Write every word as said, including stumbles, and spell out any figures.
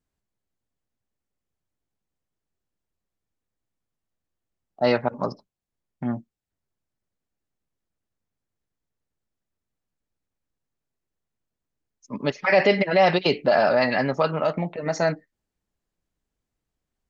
ايوه فاهم قصدي. مم. مش حاجه تبني عليها بيت بقى يعني، لان في وقت من الاوقات ممكن مثلا.